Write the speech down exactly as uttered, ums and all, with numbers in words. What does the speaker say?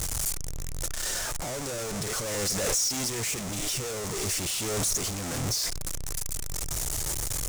Argo declares that Caesar should be killed if he shields the humans.